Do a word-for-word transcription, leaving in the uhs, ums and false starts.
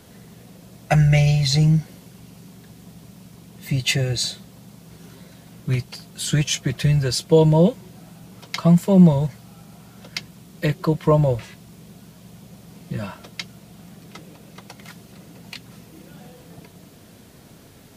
amazing features. We switch between the Sport mode, Comfort mode, Eco Pro mode. Yeah.